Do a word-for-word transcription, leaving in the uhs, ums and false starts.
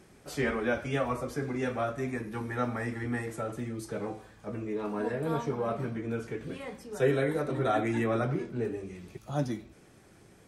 Share हो जाती है। और सबसे बढ़िया बात है कि जो मेरा माइक भी मैं एक साल से यूज कर रहा हूँ, अब इनके काम आ जाएगा ना शुरुआत में बिगिनर्स किट में, सही लगेगा तो फिर आगे ये वाला भी ले लेंगे। हाँ जी